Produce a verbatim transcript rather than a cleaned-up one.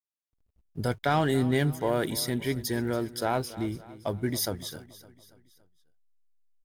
The town is named for eccentric General Charles Lee, a British officer.